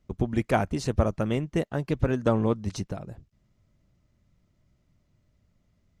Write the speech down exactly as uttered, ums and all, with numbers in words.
o pubblicati separatamente anche per il download digitale.